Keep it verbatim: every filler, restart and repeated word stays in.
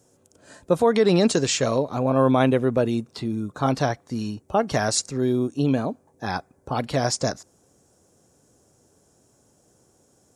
Before getting into the show, I want to remind everybody to contact the podcast through email at podcast at